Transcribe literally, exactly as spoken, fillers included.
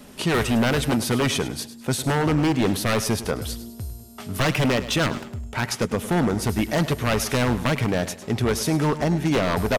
Security management solutions for small and medium-sized systems. VicaNet Jump packs the performance of the enterprise-scale VicaNet into a single N V R with